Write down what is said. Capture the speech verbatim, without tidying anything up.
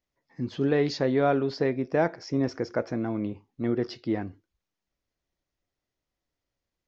Entzuleei saioa luze egiteak zinez kezkatzen nau ni, neure txikian.